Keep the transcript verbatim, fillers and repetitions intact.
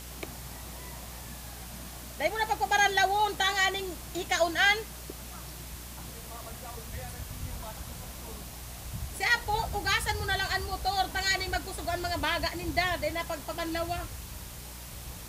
Dahil mo na pagpabaran lawon, tanga ning ikaunan. Siya po, ugasan mo na lang ang motor, tanga ning magkusugan mga baga ninda, dahil na pagpabanlawa.